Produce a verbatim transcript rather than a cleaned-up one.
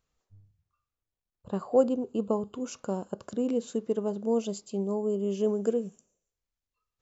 проходим и болтушка открыли супер возможности новый режим игры